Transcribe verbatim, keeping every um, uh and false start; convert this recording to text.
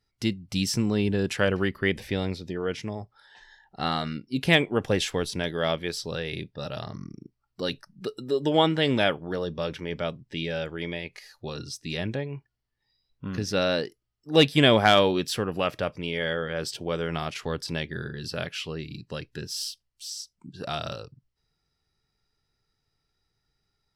did decently to try to recreate the feelings of the original. Um, you can't replace Schwarzenegger, obviously, but um, like the, the the one thing that really bugged me about the uh, remake was the ending, because mm. uh, like you know how it's sort of left up in the air as to whether or not Schwarzenegger is actually like this uh